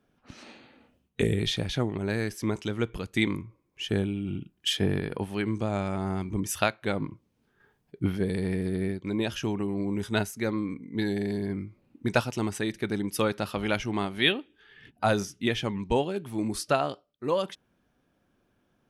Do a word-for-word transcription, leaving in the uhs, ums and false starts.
שהיה שם מלא שימת לב לפרטים של, שעוברים במשחק גם, ונניח שהוא נכנס גם מתחת למשאית כדי למצוא את החבילה שהוא מעביר, אז יש שם בורג והוא מוסתר לא רק